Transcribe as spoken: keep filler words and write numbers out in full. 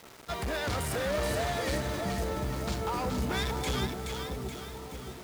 Can I say, I'll make